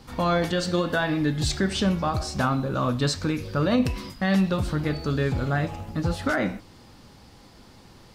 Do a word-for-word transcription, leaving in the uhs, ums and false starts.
or just go down in the description box down below. Just click the link and don't forget to leave a like and subscribe.